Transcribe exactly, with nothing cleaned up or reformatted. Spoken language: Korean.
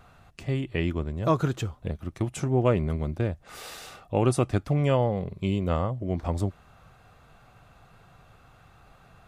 케이에이거든요. 아, 그렇죠. 네, 그렇게 호출보가 있는 건데 어, 그래서 대통령이나 혹은 방송